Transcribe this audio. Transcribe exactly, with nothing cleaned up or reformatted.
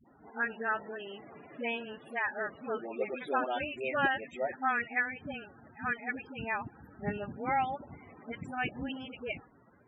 ungodly things that are polluted, because we put on everything, on everything else in the world. It's like we need to get